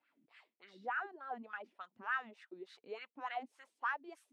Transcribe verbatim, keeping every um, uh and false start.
Já os animais fantásticos, ele parece, sabe,